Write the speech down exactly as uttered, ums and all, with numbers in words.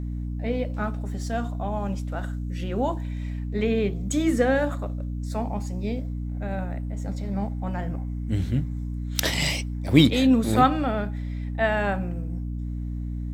et un professeur en histoire géo. Les dix heures sont enseignées euh, essentiellement en allemand. Mmh. Oui. Et nous oui. sommes... Euh,